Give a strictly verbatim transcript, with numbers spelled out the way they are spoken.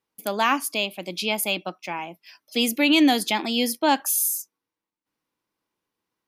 The last day for the G S A book drive. Please bring in those gently used books.